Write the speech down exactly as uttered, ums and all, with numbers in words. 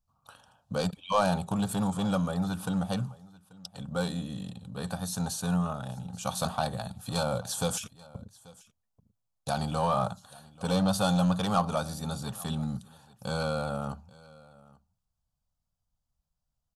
بقيت اللي هو يعني كل فين وفين لما ينزل فيلم حلو، الباقي بقيت احس ان السينما يعني مش احسن حاجه، يعني فيها اسفاف شوية. يعني اللي هو تلاقي مثلا لما كريم عبد العزيز ينزل فيلم، آه